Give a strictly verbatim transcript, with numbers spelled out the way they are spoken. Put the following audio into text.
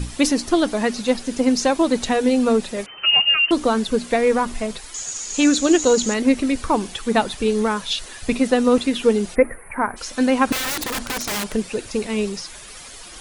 Missus Tulliver had suggested to him several determining motives. The glance was very rapid. He was one of those men who can be prompt without being rash, because their motives run in fixed tracks and they have no conflicting aims.